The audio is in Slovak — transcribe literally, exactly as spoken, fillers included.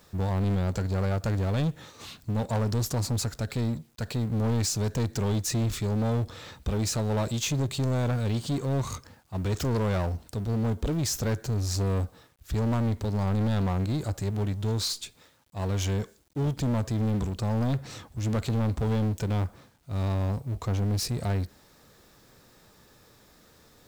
bo anime a tak ďalej a tak ďalej. No ale dostal som sa k takej, takej mojej svätej trojici filmov. Prvý sa volá Ichigo Killer, Riki Och a Battle Royale. To bol môj prvý stret s filmami podľa anime a mangy a tie boli dosť, ale že ultimatívne brutálne. Už iba keď vám poviem, teda uh, ukážeme si aj